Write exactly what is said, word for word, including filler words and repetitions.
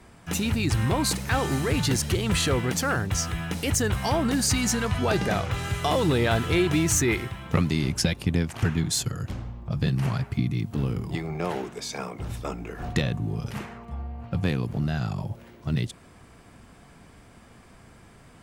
T V's most outrageous game show returns. It's an all-new season of Wipeout, only on A B C. From the executive producer of N Y P D Blue. You know the sound of thunder. Deadwood. Available now on H B O.